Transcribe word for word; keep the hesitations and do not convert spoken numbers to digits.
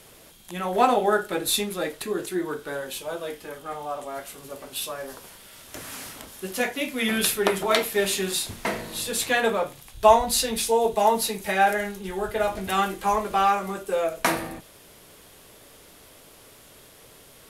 You know, one will work, but it seems like two or three work better, so I like to run a lot of wax rings up on the slider. The technique we use for these whitefish is it's just kind of a bouncing, slow bouncing pattern. You work it up and down, you pound the bottom with the